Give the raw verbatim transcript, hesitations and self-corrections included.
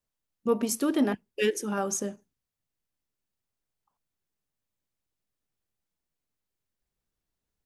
Wo bist du denn aktuell zu Hause?